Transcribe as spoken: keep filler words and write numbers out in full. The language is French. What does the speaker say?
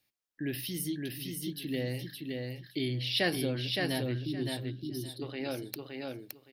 Le physique, le physique titulaire, titulaire et Chazolles n'avait plus d'auréole.